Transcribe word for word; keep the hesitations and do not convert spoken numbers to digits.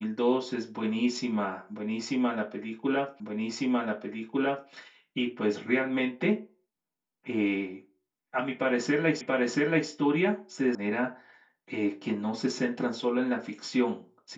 dos es buenísima, buenísima la película, buenísima la película. Y pues realmente, eh, a mi parecer, la, his- parecer, la historia se genera, eh, que no se centran solo en la ficción,